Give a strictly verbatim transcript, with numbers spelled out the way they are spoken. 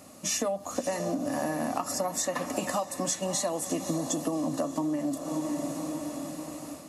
shock en uh, achteraf zeg ik, ik had misschien zelf dit moeten doen op dat moment.